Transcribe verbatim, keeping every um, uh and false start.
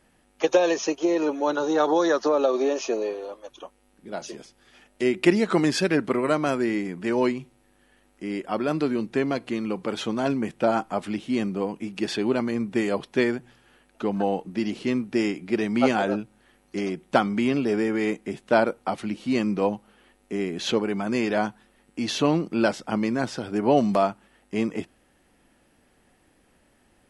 ¿Qué tal, Ezequiel? Buenos días a vos y a toda la audiencia de Metro. Gracias. Sí. Eh, quería comenzar el programa de, de hoy eh, hablando de un tema que en lo personal me está afligiendo y que seguramente a usted, como dirigente gremial, eh, también le debe estar afligiendo eh, sobremanera, y son las amenazas de bomba en